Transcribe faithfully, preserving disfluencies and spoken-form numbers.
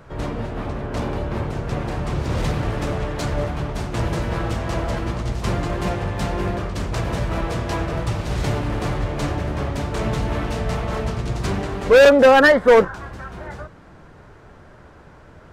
มึงเดินให้สุด